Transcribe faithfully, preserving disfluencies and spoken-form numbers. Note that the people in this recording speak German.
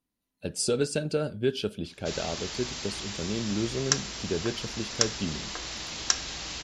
Als Service-Center Wirtschaftlichkeit erarbeitet das Unternehmen Lösungen, die der Wirtschaftlichkeit dienen.